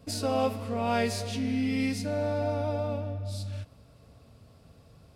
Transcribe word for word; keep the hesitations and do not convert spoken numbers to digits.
of Christ Jesus.